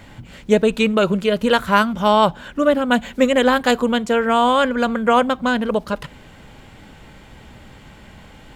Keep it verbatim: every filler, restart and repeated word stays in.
อย่าไปกินบ่อยคุณกินอาทิตย์ละครั้งพอรู้ไหมทำไมไม่งั้นในร่างกายคุณมันจะร้อนเวลามันร้อนมากๆในระบบขับ